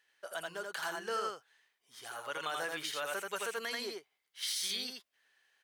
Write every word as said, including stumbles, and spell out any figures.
अन्न खाल्लं यावर माझा विश्वासच बसत नाहीये. शी.